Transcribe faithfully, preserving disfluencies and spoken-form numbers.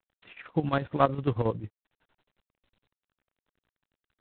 ficou mais pro lado do hobby.